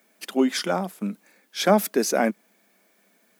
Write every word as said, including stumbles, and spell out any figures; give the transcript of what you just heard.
ruhig schlafen. Schafft es ein